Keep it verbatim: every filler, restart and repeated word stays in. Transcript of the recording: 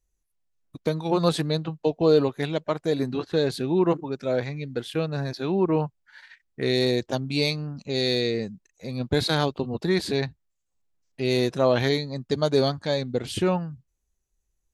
Tengo conocimiento un poco de lo que es la parte de la industria de seguros, porque trabajé en inversiones de seguros, eh, también eh, en empresas automotrices, eh, trabajé en, en temas de banca de inversión.